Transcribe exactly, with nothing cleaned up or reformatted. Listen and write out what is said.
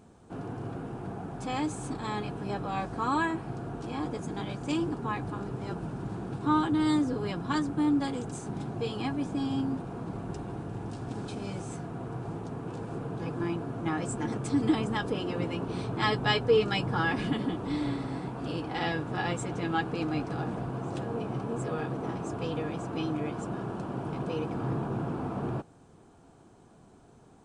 test. And if we have our car, yeah, that's another thing. Apart from if we have partners or we have husband, that it's paying everything, which is like mine. No, it's not. No, it's not paying everything. I, I pay my car. he, uh, I said to him, I pay my car. So yeah, he's alright with that. He's paid the rest, paying the rest, but I pay the car.